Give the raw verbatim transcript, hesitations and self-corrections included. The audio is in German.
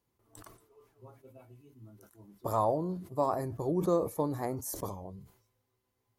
Braun war ein Bruder von Heinz Braun.